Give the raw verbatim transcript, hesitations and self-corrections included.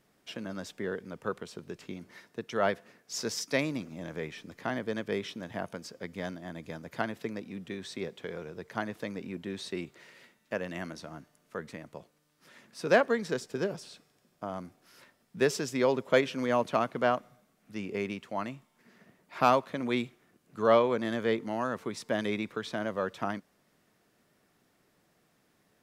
and the spirit and the purpose of the team that drive sustaining innovation, the kind of innovation that happens again and again, the kind of thing that you do see at Toyota, the kind of thing that you do see at an Amazon, for example. So that brings us to this. Um, this is the old equation we all talk about, the eighty twenty. How can we grow and innovate more if we spend eighty percent of our time